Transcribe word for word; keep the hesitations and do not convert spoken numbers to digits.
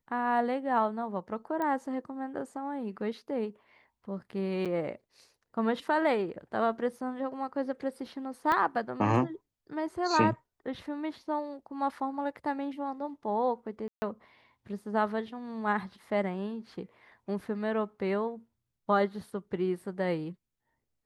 Ah, legal. Não, vou procurar essa recomendação aí. Gostei. Porque, como eu te falei, eu tava precisando de alguma coisa pra assistir no sábado, mas, Aham, mas sei lá, sim. os filmes estão com uma fórmula que tá me enjoando um pouco, entendeu? Precisava de um ar diferente. Um filme europeu pode suprir isso daí.